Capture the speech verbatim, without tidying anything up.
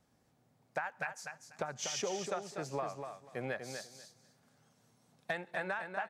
That, that's, that's, God shows, shows us his love, love in this. In this. And, and, that, and that,